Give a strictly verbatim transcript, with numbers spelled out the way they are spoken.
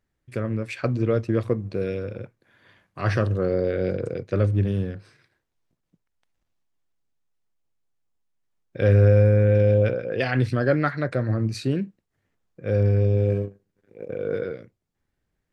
الكلام ده مفيش حد دلوقتي بياخد آه، عشر آه، تلاف جنيه. آه، يعني في مجالنا احنا كمهندسين، آه، آه،